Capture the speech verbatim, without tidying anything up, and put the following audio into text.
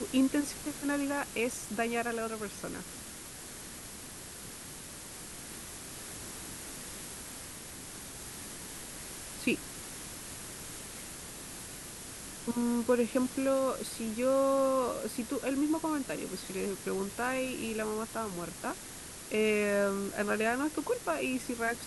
intencionalidad es dañar a la otra persona. Sí. Mm, Por ejemplo, si yo, si tú, el mismo comentario, pues si le preguntáis y la mamá estaba muerta, eh, en realidad no es tu culpa y si reaccionas